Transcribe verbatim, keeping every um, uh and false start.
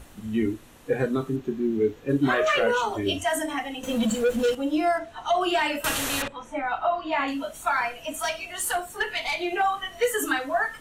you. It had nothing to do with and my attraction no, to you. It doesn't have anything to do with me. When you're, oh yeah, you're fucking beautiful, Sarah. Oh yeah, you look fine. It's like you're just so flippant, and you know that this is my work.